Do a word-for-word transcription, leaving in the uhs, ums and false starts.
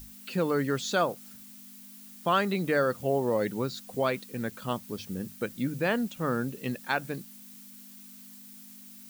killer yourself. Finding Derek Holroyd was quite an accomplishment, but you then turned in Advent...